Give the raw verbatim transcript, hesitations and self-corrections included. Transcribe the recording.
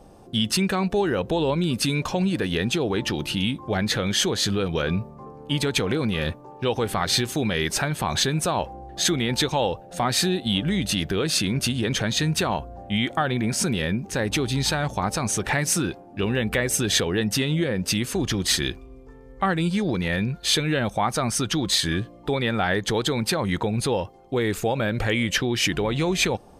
以金刚般若波罗蜜经空义的研究为主题，完成硕士论文。一九九六年，若慧法师赴美参访深造，数年之后，法师以律己德行及言传身教，于二零零四年在旧金山华藏寺开寺，荣任该寺首任监院及副住持。二零一五年升任华藏寺住持，多年来着重教育工作，为佛门培育出许多优秀